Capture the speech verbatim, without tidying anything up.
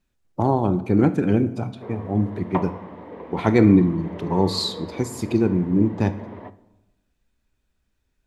آه، الكلمات الأغاني بتاعته فيها عمق كده وحاجة من التراث، وتحس كده إن أنت